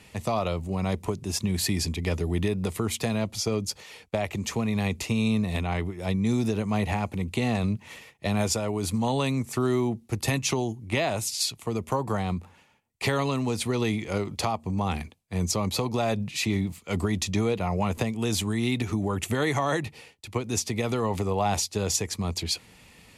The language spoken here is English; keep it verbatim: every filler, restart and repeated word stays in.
I thought of when I put this new season together. We did the first ten episodes back in twenty nineteen, and I, I knew that it might happen again. And as I was mulling through potential guests for the program, Carolyn was really uh, top of mind. And so I'm so glad she agreed to do it. I want to thank Liz Reed, who worked very hard to put this together over the last uh, six months or so.